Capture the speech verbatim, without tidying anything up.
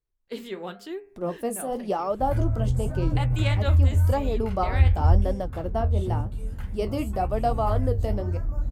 If you want to. Professor ಯಾವ್ದಾದ್ರೂ ಪ್ರಶ್ನೆ ಕೇಳಿ ಅದಕ್ಕೆ ಉತ್ತರ ಹೇಳು ಬಾ ಅಂತ ನನ್ನ ಕರೆದಾಗೆಲ್ಲ ಎದೆ ಡಬಡವ ಅನ್ನುತ್ತೆ ನಂಗೆ.